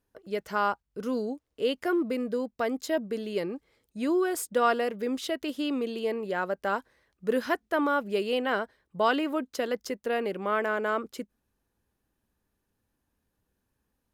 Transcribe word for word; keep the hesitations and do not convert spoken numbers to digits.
यथा रू एकं बिन्दु पञ्च बिलियन् यू.एस्. डालर् विंशतिः मिलियन् यावता बृहत्तम व्ययेन बालिवुड् चलच्चित्र निर्माणानां चित्रीकरणार्थं निर्मितम्।